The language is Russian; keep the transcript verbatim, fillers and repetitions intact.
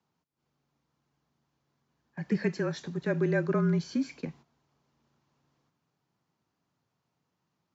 А ты хотела, чтобы у тебя были огромные сиськи?